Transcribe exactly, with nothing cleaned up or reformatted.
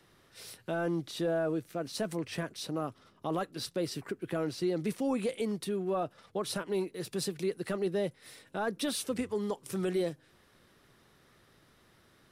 And uh, we've had several chats, and I, I like the space of cryptocurrency. And before we get into uh, what's happening specifically at the company there, uh, just for people not familiar,